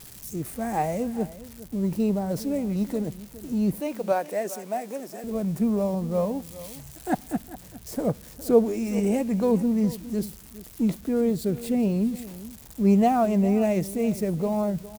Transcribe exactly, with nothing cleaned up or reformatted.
See, five, when we came out of slavery, you couldn't, you think about that and say, my goodness, that wasn't too long ago. so so we had to go through these, this, these periods of change. We now in the United States have gone